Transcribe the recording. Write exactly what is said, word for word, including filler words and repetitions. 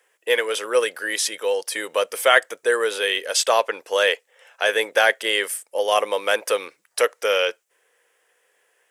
and it was a really greasy goal too. But the fact that there was a, a stop and play, I think that gave a lot of momentum, took the